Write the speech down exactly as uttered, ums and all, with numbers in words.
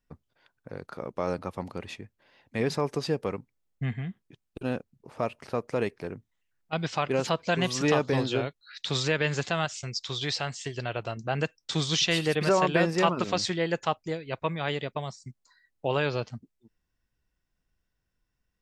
E, ka- bazen kafam karışıyor. Meyve salatası yaparım. Hı hı. Üstüne farklı tatlar eklerim. Abi farklı Biraz tatların hepsi tuzluya tatlı benze. olacak. Tuzluya benzetemezsin. Tuzluyu sen sildin aradan. Ben de tuzlu Hiç, şeyleri hiçbir zaman mesela tatlı benzeyemez mi? fasulyeyle tatlı yapamıyor. Hayır yapamazsın. Olay o zaten.